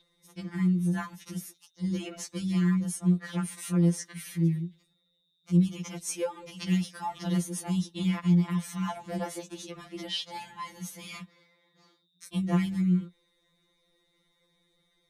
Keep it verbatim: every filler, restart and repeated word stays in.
in ein sanftes, lebensbejahendes und kraftvolles Gefühl. Die Meditation, die gleich kommt, oder es ist eigentlich eher eine Erfahrung, da lasse ich dich immer wieder stellenweise sehr in deinem